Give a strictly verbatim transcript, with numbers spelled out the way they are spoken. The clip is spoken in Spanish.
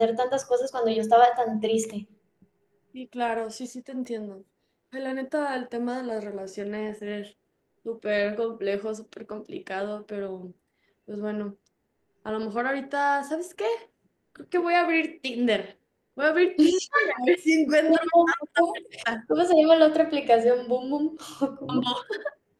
hacer tantas cosas cuando yo estaba tan triste. Sí, claro, sí, sí te entiendo. Ay, la neta, el tema de las relaciones es súper complejo, súper complicado, pero pues bueno, a lo mejor ahorita, ¿sabes qué? Creo que voy a abrir Tinder. Voy a abrir Tinder a ver si encuentro. ¿Cómo se llama la otra aplicación? ¿Boom Boom?